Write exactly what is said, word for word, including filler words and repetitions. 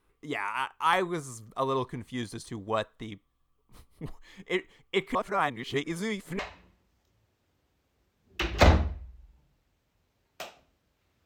Yeah, I, I was a little confused as to what the it it could try to shake is